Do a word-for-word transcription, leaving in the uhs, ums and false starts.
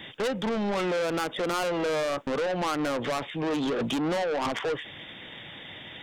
Pe drumul național roman Vaslui din nou a fost